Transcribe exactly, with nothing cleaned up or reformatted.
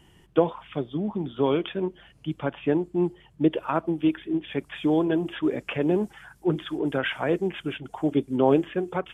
doch versuchen sollten, die Patienten mit Atemwegsinfektionen zu erkennen und zu unterscheiden zwischen Covid neunzehn Patienten